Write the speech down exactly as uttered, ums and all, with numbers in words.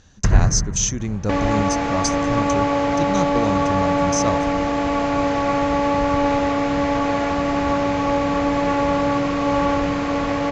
The task of shooting doubloons across the counter did not belong to Mike himself.